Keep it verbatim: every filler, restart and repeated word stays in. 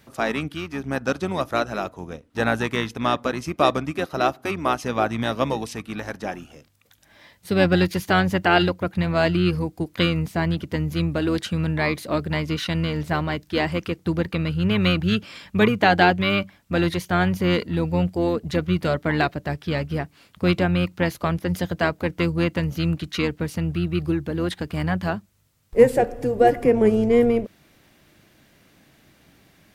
Firing की जिसमें दर्जनों अफराद हलाक हो गए। जनाजे के इज्तिमा पर इसी पाबंदी के खिलाफ कई माह से वादी में गम और गुस्से की लहर जारी है। सूबे बलूचिस्तान से ताल्लुक़ रखने वाली हुकूक़ इंसानी की तंजीम बलोच ह्यूमन राइट्स ऑर्गेनाइजेशन ने इल्ज़ाम आयद किया है कि अक्टूबर के महीने में भी बड़ी तादाद में बलूचिस्तान से लोगों को जबरी तौर पर लापता किया गया। कोयटा में एक प्रेस कॉन्फ्रेंस से खिताब करते हुए तंजीम की चेयरपर्सन बीबी गुल बलोच का कहना था, इस अक्टूबर के महीने में